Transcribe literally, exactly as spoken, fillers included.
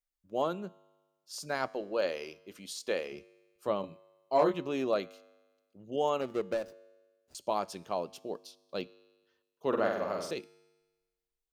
one snap away, if you stay, from arguably like one of the best spots in college sports, like quarterback at Ohio State.